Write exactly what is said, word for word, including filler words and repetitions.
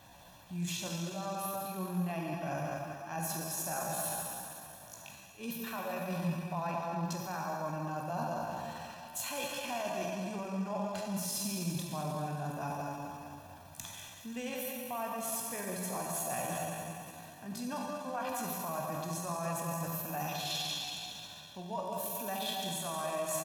You shall love your neighbour as yourself. If, however, you bite and devour one another, take care that you are not consumed by one another. Live by the Spirit, I say, and do not gratify the desires of the flesh. For what the flesh desires